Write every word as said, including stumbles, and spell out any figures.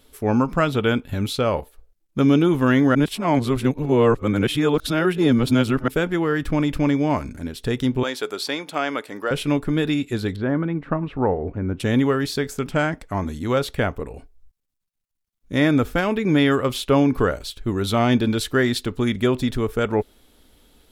former president himself. The maneuvering ran its nose of February twenty twenty-one and is taking place at the same time a congressional committee is examining Trump's role in the January sixth attack on the U S Capitol. And the founding mayor of Stonecrest, who resigned in disgrace to plead guilty to a federal